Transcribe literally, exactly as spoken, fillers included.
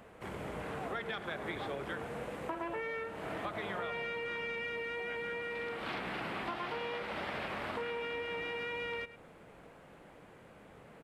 Straighten up that piece, soldier. Bucking your elbow.